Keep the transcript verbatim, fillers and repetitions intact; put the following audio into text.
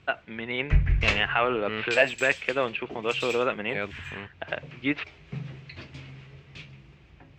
منين يعني، هحاول فلاش باك كده ونشوف موضوع الشغل بدأ منين. يلا. جيت